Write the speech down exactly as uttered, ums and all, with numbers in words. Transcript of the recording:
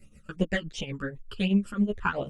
of the bedchamber came from the palace.